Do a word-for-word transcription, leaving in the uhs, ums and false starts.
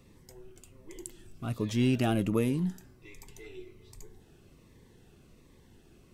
Michael G. down to Dwayne.